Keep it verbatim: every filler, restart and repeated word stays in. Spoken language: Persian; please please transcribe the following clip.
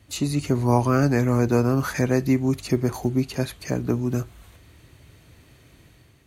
چیزی که واقعا ارائه دادم خردی بود که به خوبی کسب کرده بودم.